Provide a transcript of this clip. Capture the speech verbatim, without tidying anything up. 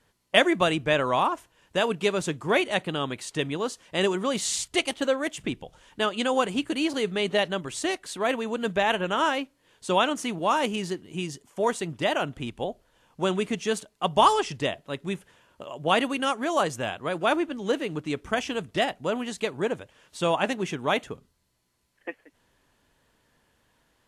Everybody better off. That would give us a great economic stimulus, and it would really stick it to the rich people. Now, you know what? He could easily have made that number six, right? We wouldn't have batted an eye. So I don't see why he's he's forcing debt on people when we could just abolish debt. Like we've, uh, why did we not realize that, right? Why have we been living with the oppression of debt? Why don't we just get rid of it? So I think we should write to him.